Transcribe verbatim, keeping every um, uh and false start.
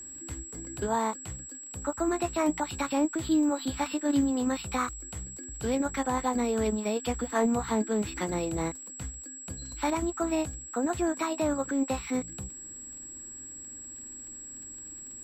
うわぁ。ここまでちゃんとしたジャンク品も久しぶりに見ました。上のカバーがない上に冷却ファンも半分しかないな。さらにこれ、この状態で動くんです。